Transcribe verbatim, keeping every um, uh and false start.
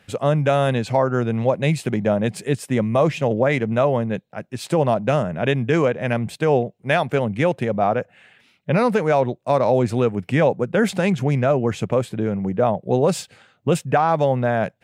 undone is harder than what needs to be done. It's it's the emotional weight of knowing that it's still not done. I didn't do it, and I'm still, now I'm feeling guilty about it. And I don't think we ought, ought to always live with guilt, but there's things we know we're supposed to do and we don't. Well, let's let's dive on that